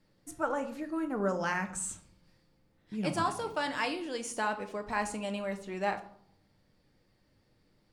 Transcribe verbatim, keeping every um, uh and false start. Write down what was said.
But like if you're going to relax, you don't it's also fun. I usually stop if we're passing anywhere through that